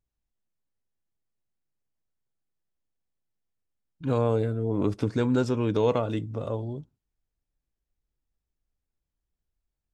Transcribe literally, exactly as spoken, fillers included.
اه يعني كنت بتلاقيهم نزلوا يدوروا عليك بقى و...